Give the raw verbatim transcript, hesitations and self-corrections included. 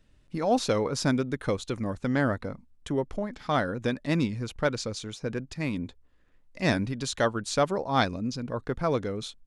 He also ascended the coast of North America to a point higher than any his predecessors had attained, and he discovered several islands and archipelagos